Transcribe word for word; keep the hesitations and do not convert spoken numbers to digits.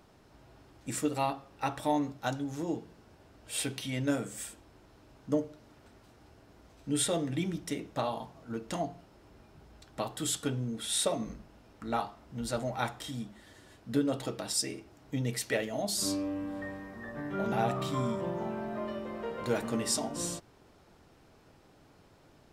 il faudra apprendre à nouveau ce qui est neuf. Donc, nous sommes limités par le temps, par tout ce que nous sommes là. Nous avons acquis de notre passé une expérience, on a acquis de la connaissance.